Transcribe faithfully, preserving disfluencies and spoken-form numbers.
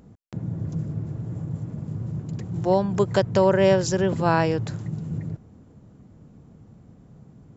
бомбы которые взрывают